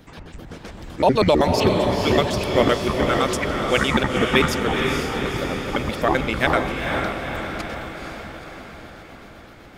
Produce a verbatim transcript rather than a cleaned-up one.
All along, so we want to product with not when you're going to put a base for this, and we finally have.